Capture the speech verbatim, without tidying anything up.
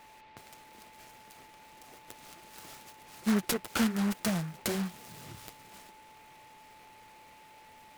ютуб канал тнт.